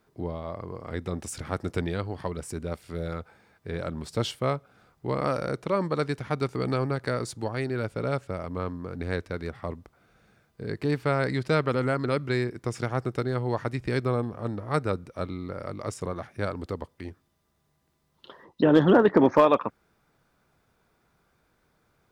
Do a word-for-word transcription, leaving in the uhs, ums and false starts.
وأيضا تصريحات نتنياهو حول استهداف المستشفى، وترامب الذي يتحدث بأن هناك أسبوعين إلى ثلاثة أمام نهاية هذه الحرب. كيف يتابع الإعلام العبري تصريحات نتنياهو وحديثي أيضا عن عدد الأسرى الأحياء المتبقين؟ يعني هنالك مفارقة